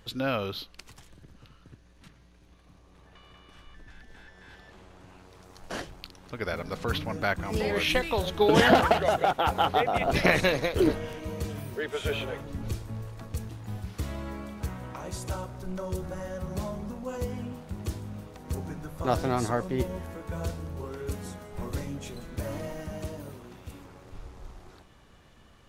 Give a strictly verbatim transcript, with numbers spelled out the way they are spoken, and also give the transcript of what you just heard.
his nose. Look at that, I'm the first one back on board. Shekels going. Repositioning. I stopped an old man along the way. Nothing on Heartbeat.